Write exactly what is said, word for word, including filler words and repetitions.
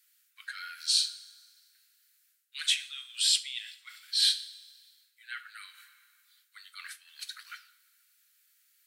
Because once you lose speed and quickness, you never know when you're going to fall off the cliff.